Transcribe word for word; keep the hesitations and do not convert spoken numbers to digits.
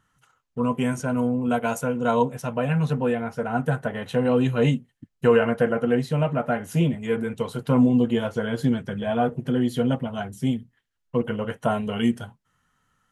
Uno piensa en un La Casa del Dragón, esas vainas no se podían hacer antes hasta que H B O dijo, hey, yo voy a meter la televisión la plata del cine. Y desde entonces todo el mundo quiere hacer eso y meterle a la televisión la plata del cine, porque es lo que está dando ahorita.